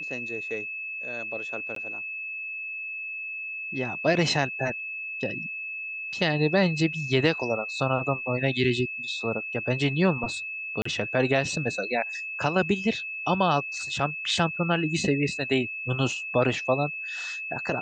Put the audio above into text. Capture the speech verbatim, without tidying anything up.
sence şey e, Barış Alper falan? Ya Barış Alper ya, yani bence bir yedek olarak sonradan oyuna girecek birisi olarak ya bence niye olmasın? Barış Alper gelsin mesela. Ya kalabilir ama haklısın. Şamp Şampiyonlar Ligi seviyesinde değil. Yunus, Barış falan. Ya kral